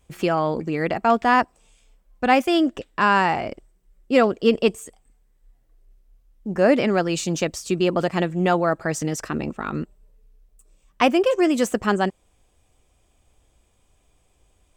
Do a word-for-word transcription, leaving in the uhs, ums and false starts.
feel weird about that. But I think, uh, you know, it, it's good in relationships to be able to kind of know where a person is coming from. I think it really just depends on